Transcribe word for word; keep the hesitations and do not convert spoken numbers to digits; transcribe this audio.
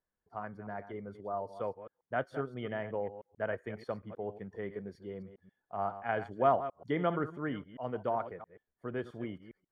times in that game as well. So that's certainly an angle that I think some people can take in this game uh, as well. Game number three on the docket for this week